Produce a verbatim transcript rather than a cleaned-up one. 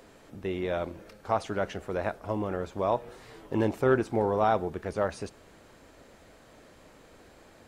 the um, cost reduction for the homeowner as well. And then third, it's more reliable because our system